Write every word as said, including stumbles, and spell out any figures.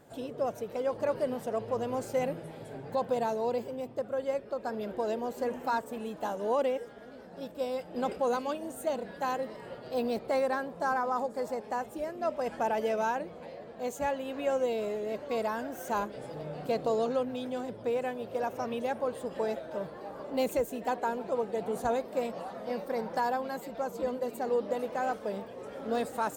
Así que yo creo que nosotros podemos ser cooperadores en este proyecto, también podemos ser facilitadores y que nos podamos insertar en este gran trabajo que se está haciendo, pues para llevar ese alivio de, de esperanza que todos los niños esperan y que la familia, por supuesto, necesita tanto, porque tú sabes que enfrentar a una situación de salud delicada, pues no es fácil.